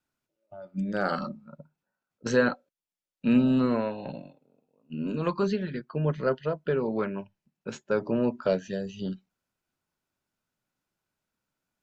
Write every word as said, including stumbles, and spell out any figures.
Nada. O sea, no, no lo consideraría como rap rap, pero bueno, está como casi así.